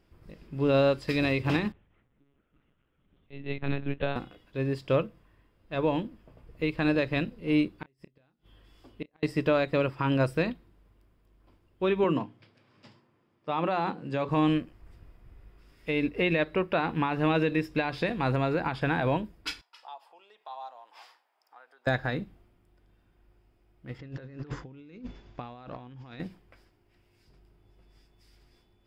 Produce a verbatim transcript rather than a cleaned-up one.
বোঝা যাচ্ছে কিনা এখানে এই যে এখানে দুইটা রেজিস্টার এবং এইখানে দেখেন এই আইসিটা এই আইসিটাও একেবারে ফাঙ্গাসে পরিপূর্ণ। তো আমরা যখন এই এই ল্যাপটপটা মাঝে মাঝে ডিসপ্লে আসে, মাঝে মাঝে আসে না এবং ফুললি পাওয়ার অন হয়। আমরা একটু দেখাই, মেশিনটা কিন্তু ফুললি পাওয়ার অন হয়।